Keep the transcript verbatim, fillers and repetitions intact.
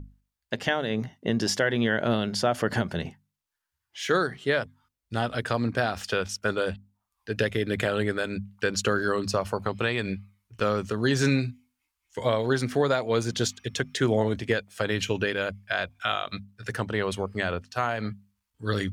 accounting into starting your own software company? Sure, yeah. Not a common path to spend a, a decade in accounting and then then start your own software company. And the the reason uh, reason for that was it just it took too long to get financial data at um, at the company I was working at at the time. Really